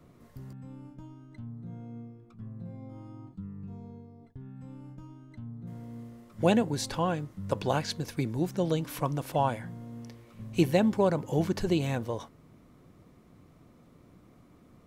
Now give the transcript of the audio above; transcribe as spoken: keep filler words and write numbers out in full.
When it was time, the blacksmith removed the link from the fire. He then brought him over to the anvil.